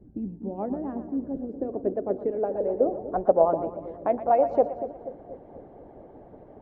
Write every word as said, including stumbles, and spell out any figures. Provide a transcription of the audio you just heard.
ఈ బార్డర్ యాస్టీస్గా చూస్తే ఒక పెద్ద పట్టు చీర లాగా లేదు, అంత బాగుంది. అండ్ ప్రైస్ చెప్